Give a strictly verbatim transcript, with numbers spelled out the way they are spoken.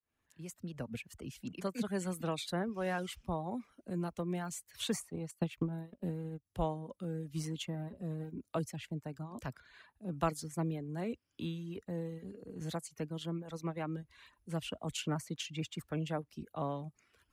Jest mi dobrze w tej chwili. To trochę zazdroszczę, bo ja już po, natomiast wszyscy jesteśmy po wizycie Ojca Świętego, tak. bardzo znamiennej i z racji tego, że my rozmawiamy zawsze o trzynasta trzydzieści w poniedziałki o